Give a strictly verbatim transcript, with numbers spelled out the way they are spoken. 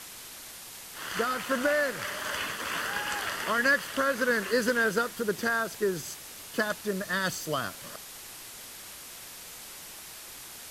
God forbid our next president isn't as up to the task as Captain Ass Slap.